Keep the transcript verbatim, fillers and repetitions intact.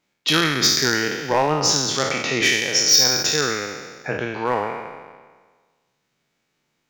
During this period, Rawlinson's reputation as a sanitarian had been growing.